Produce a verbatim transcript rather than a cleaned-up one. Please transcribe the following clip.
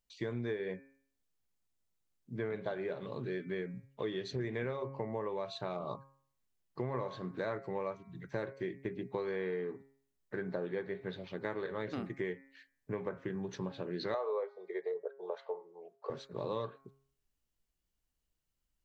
cuestión de, de mentalidad, ¿no? De, de, oye, ese dinero, ¿cómo lo vas a, cómo lo vas a emplear? ¿Cómo lo vas a utilizar? ¿Qué, qué tipo de rentabilidad tienes pensado sacarle, ¿no? Hay gente Mm. que tiene un perfil mucho más arriesgado, hay gente que tiene un perfil más con- conservador.